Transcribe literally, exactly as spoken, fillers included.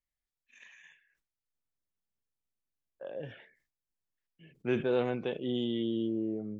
Eh, Literalmente. Y